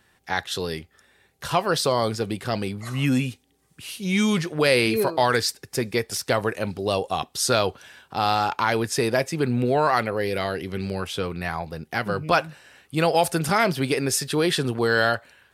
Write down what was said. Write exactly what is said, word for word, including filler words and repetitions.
actually, cover songs have become a really huge way huge. for artists to get discovered and blow up. So uh, I would say that's even more on the radar, even more so now than ever. Mm-hmm. But, you know, oftentimes we get into situations where